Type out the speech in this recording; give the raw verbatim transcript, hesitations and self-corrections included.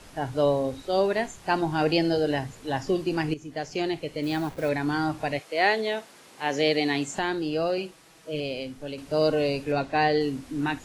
estas dos obras. Estamos abriendo las, las últimas licitaciones que teníamos programados para este año. Ayer en AISAM y hoy eh, el colector eh, cloacal Max